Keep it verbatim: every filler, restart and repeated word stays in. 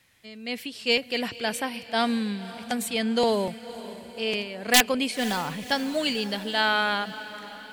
Eh, me fijé que las plazas están, están siendo eh, reacondicionadas, están muy lindas. La,